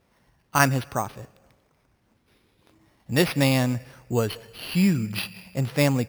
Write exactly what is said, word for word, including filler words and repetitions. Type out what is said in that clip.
I'm his prophet. And this man was huge in family